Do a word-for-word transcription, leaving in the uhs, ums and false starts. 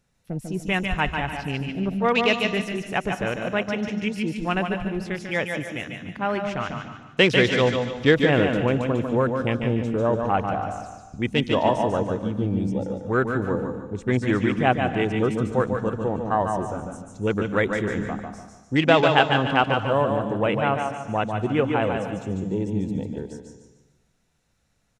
from C-SPAN's podcast team, and before we get to this week's episode, I'd like to introduce you to one of the producers here at C-SPAN, my colleague Sean. Thanks, Rachel. If you're a fan of the twenty twenty-four Campaign Trail podcast, we think you'll also like our evening newsletter, Word for Word, which brings you a recap of the day's most important political and policy events, delivered right to your inbox. Read about what happened on Capitol Hill and at the White House, and watch video highlights featuring the day's newsmakers.